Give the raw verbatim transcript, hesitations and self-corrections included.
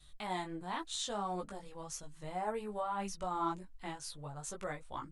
and that showed that he was a very wise bug as well as a brave one.